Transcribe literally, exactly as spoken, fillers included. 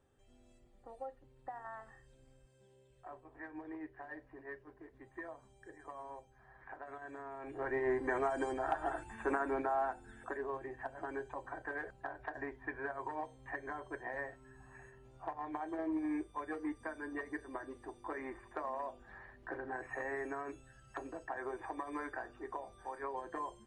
보고 싶다. 아버지 어머니 잘 지내고 계시죠? 그리고 사랑하는 우리 명아 누나, 순아 누나, 그리고 우리 사랑하는 조카들 잘 있으리라고 생각을 해. 어, 많은 어려움이 있다는 얘기도 많이 듣고 있어. 그러나 새해에는 좀 더 밝은 소망을 가지고 어려워도